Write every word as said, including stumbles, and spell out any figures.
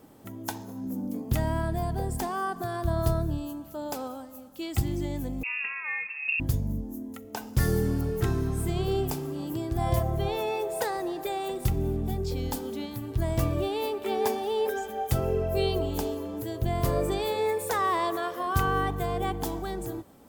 And I'll never stop my longing for your kisses in the night. Singing and laughing, sunny days, and children playing games, ringing the bells inside my heart that echo when some